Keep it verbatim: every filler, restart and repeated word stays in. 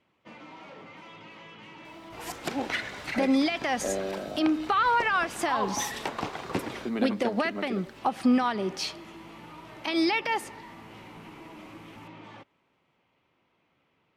Then let us empower ourselves with the weapon of knowledge. And let us